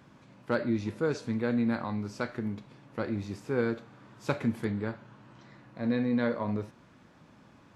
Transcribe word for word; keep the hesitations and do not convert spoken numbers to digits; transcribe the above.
fret use your first finger, any note on the second fret use your third, second finger, and any note on the